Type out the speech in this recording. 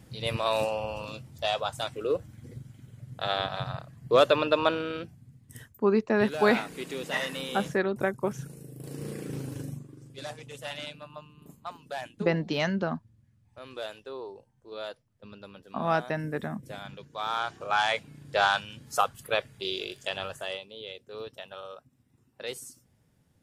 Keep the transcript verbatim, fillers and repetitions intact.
Ini mau saya pasang dulu. Uh, buat teman-teman pudiste después hacer otra cosa. Bila video saya ini mem membantu. Entiendo. Membantu buat teman-teman semua. Oh, atendero. Jangan lupa like dan subscribe di channel saya ini, yaitu channel Riz